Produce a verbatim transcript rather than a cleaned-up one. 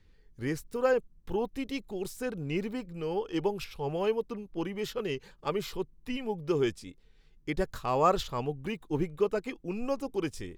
রেস্তোরাঁয় প্রতিটি কোর্সের নির্বিঘ্ন এবং সময়মতো পরিবেশনে আমি সত্যিই মুগ্ধ হয়েছি। এটা খাওয়ার সামগ্রিক অভিজ্ঞতাকে উন্নত করেছে।